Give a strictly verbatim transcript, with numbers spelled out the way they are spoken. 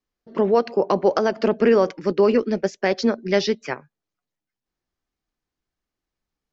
Проводку або електроприлад водою небезпечно для життя.